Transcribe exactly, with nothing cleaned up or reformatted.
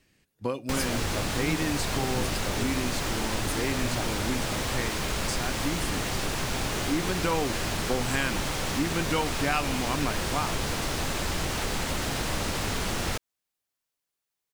But when they didn't score, we didn't score, they didn't score, we okay, it's our defense. Even though Bohanna, even though Gallimore, I'm like, wow.